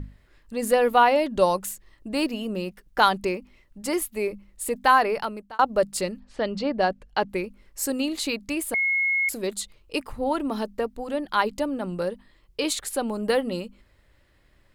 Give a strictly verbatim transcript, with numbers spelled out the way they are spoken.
reservoir dogs ਦੇ remake ਕਾਂਟੇ, ਜਿਸ ਦੇ ਸਿਤਾਰੇ ਅਮਿਤਾਭ ਬੱਚਨ, ਸੰਜੇ ਦੱਤ ਅਤੇ ਸੁਨੀਲ ਸ਼ੈੱਟੀ ਸਨ, ਉਸ ਵਿੱਚ ਇੱਕ ਹੋਰ ਮਹੱਤਵਪੂਰਨ ਆਈਟਮ ਨੰਬਰ 'ਇਸ਼ਕ ਸਮੁੰਦਰ' ਨੇ